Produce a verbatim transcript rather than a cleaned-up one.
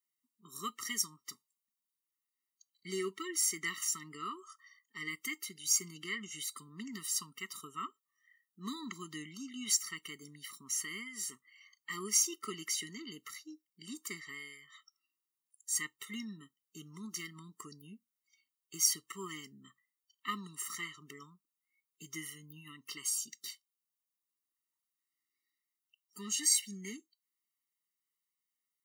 représentants. Léopold Sédar Senghor, à la tête du Sénégal jusqu'en mille neuf cent quatre-vingts, membre de l'illustre Académie française, a aussi collectionné les prix littéraires. Sa plume est mondialement connue et ce poème « À mon frère blanc » est devenu un classique. Quand je suis né,